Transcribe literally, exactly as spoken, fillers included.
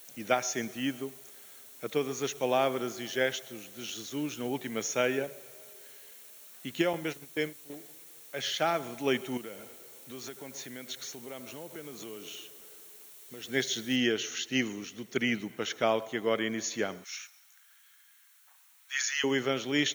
e dá sentido a todas as palavras e gestos de Jesus na última ceia e que é ao mesmo tempo a chave de leitura dos acontecimentos que celebramos não apenas hoje, mas nestes dias festivos do Tríduo Pascal que agora iniciamos. Dizia o evangelista